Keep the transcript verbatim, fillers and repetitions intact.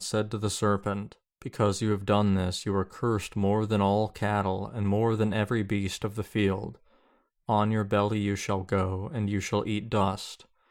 said to the serpent, "Because you have done this, you are cursed more than all cattle, and more than every beast of the field. On your belly you shall go, and you shall eat dust.